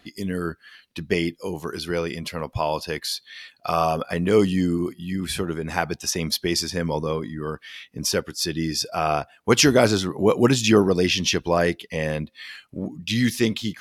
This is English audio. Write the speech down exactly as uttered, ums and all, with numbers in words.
the inner debate over Israeli internal politics. Um, I know you you sort of inhabit the same space as him, although you're in separate cities. Uh, what's your guys' what, what is your relationship like, and do you think he